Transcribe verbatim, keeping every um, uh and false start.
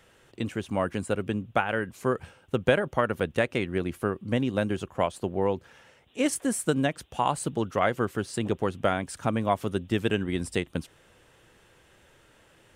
interest margins that have been battered for the better part of a decade, really, for many lenders across the world. Is this the next possible driver for Singapore's banks coming off of the dividend reinstatements?